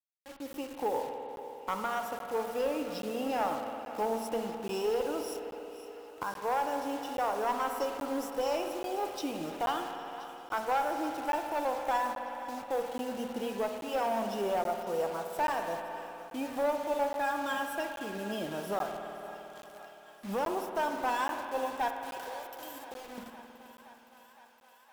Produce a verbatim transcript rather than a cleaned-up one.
que ficou? A massa ficou verdinha, ó, com os temperos. Agora a gente, ó, eu amassei por uns dez minutinhos, tá? Agora a gente vai colocar um pouquinho de trigo aqui onde ela foi amassada e vou colocar a massa aqui, meninas, olha. Vamos tampar, colocar